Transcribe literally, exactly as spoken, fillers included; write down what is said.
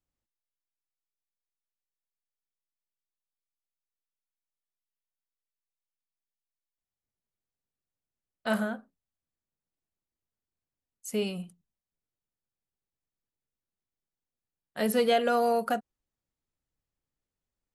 Ajá, sí. Eso ya lo... cat-